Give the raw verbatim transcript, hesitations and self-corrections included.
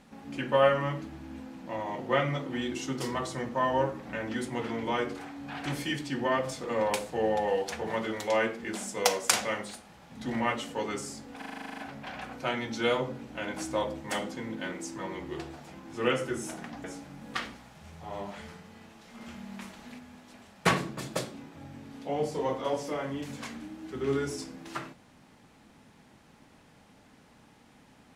Key parameter, uh, when we shoot on maximum power and use modeling light, two hundred fifty watt uh, for, for modeling light is uh, sometimes too much for this tiny gel, and it starts melting and smell not good. The rest is uh, also what else I need to do this.